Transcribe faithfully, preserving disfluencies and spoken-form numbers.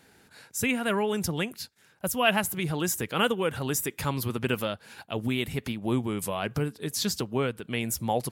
See how they're all interlinked? That's why it has to be holistic. I know the word holistic comes with a bit of a, a weird hippie woo-woo vibe, but it's just a word that means multiple